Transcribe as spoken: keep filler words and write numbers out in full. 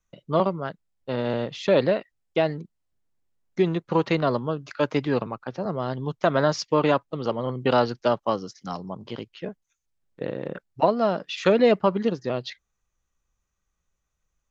Normal. Ee, şöyle yani günlük protein alımıma dikkat ediyorum hakikaten ama hani muhtemelen spor yaptığım zaman onun birazcık daha fazlasını almam gerekiyor. Ee, valla şöyle yapabiliriz ya açık.